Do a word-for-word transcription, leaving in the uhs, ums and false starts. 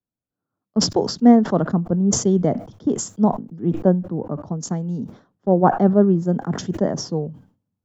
A spokesman for the company said that tickets not returned to a consignee for whatever reason are treated as sold